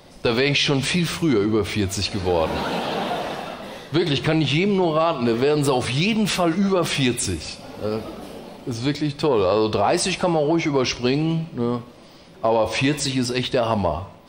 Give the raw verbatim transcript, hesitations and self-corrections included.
Da wäre ich schon viel früher über vierzig geworden. Wirklich, kann ich jedem nur raten, da werden sie auf jeden Fall über vierzig. Das ist wirklich toll. Also dreißig kann man ruhig überspringen, ne? Aber vierzig ist echt der Hammer.